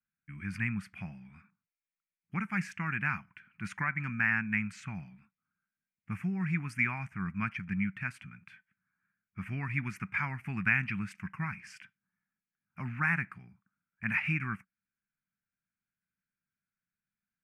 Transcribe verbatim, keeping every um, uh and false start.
His name was Paul. What if I started out describing a man named Saul, before he was the author of much of the New Testament, before he was the powerful evangelist for Christ, a radical and a hater of